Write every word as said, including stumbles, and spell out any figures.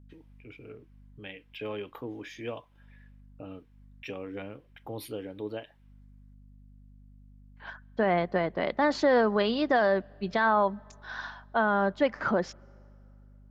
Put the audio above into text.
就是每只要有客户需要，呃，只要人公司的人都在。对对对，但是唯一的比较，呃，最可惜